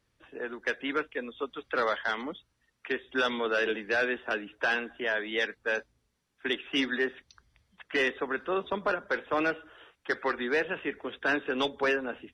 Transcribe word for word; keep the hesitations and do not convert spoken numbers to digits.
educativas que nosotros trabajamos, que es la modalidades a distancia, abiertas, flexibles, que sobre todo son para personas que por diversas circunstancias no pueden asistir